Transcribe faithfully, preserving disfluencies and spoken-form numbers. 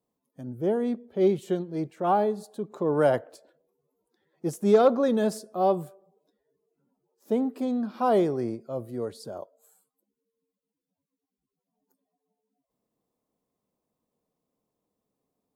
and very patiently tries to correct. It's the ugliness of thinking highly of yourself.